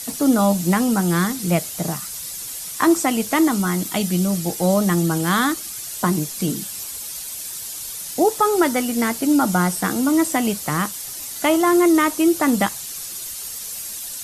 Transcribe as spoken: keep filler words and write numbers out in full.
tunog ng mga letra. Ang salita naman ay binubuo ng mga panting. Upang madali natin mabasa ang mga salita, kailangan natin tanda